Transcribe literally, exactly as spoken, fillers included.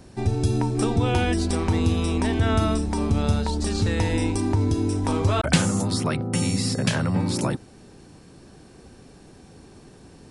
The words don't mean enough for us to say. For us. Animals like peace and animals like